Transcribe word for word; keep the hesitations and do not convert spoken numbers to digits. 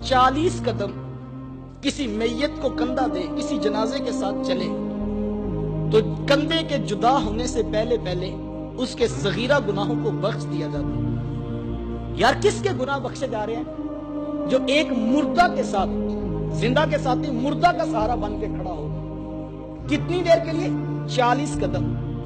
चालीस कदम किसी मैयत को कंधा दे, किसी जनाजे के साथ चले, तो कंधे के जुदा होने से पहले पहले उसके सगीरा गुनाहों को बख्श दिया जाता है। यार किसके गुनाह बख्शे जा रहे हैं? जो एक मुर्दा के साथ, जिंदा के साथ ही मुर्दा का सहारा बन के खड़ा हो, कितनी देर के लिए? चालीस कदम।